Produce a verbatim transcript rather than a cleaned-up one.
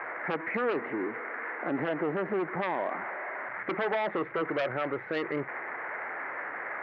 for purity and for intercessory power. The Pope also spoke about how the saint